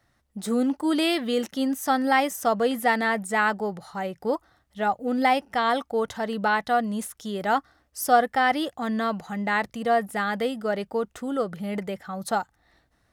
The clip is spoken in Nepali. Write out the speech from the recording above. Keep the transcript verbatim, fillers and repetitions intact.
झुन्कूले विल्किन्सनलाई सबैजना जागो भएको र उनलाई कालकोठरीबाट निस्किएर सरकारी अन्नभण्डारतिर जाँदै गरेको ठुलो भिड देखाउँछ।